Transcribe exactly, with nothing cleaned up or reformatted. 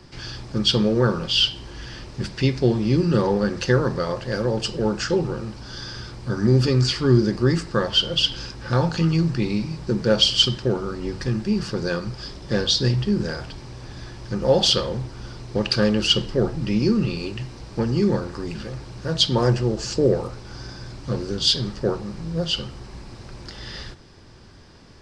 and some awareness. If people you know and care about, adults or children, are moving through the grief process, how can you be the best supporter you can be for them as they do that? And also, what kind of support do you need when you are grieving? That's module four of this important lesson.